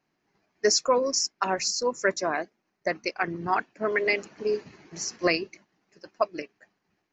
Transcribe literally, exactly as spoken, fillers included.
The scrolls are so fragile that they are not permanently displayed to the public.